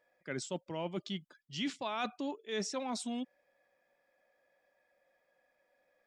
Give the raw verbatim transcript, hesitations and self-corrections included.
Cara, isso só prova que, de fato, esse é um assunto